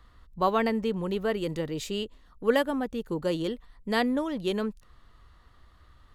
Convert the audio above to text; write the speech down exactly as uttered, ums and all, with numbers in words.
பவணந்தி முனிவர் என்ற ரிஷி உலகமதி குகையில் நன்னூல் எனும்